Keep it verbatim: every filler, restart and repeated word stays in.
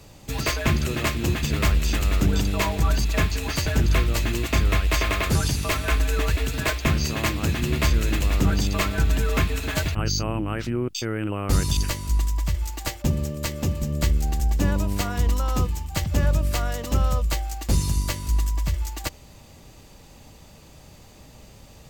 I saw my future enlarged. Never find love, never find love.